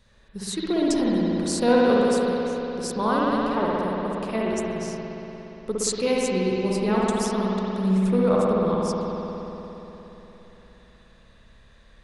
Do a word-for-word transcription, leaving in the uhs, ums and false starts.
The superintendent preserved on his face the smile and character of carelessness, but scarcely was he out of sight when he threw off the mask.